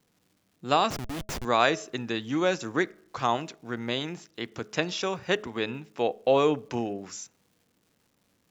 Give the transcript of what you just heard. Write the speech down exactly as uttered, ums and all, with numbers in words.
Last week's rise in the U S rig count remains a potential headwind for oil bulls.